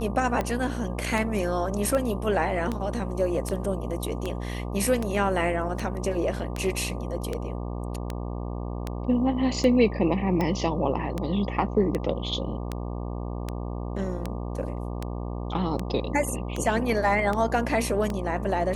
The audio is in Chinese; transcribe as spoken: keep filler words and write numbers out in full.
你爸爸真的很开明哦，你说你不来，然后他们就也尊重你的决定，你说你要来，然后他们就也很支持你的决定。对，那他心里可能还蛮想我来的，就是他自己本身。嗯，对。啊，对，他想你来，然后刚开始问你来不来的